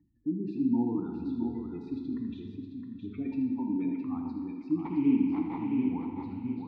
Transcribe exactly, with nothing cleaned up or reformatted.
In this memorial, memorial system, system, reflecting upon the enterprise, seeking means of more, more.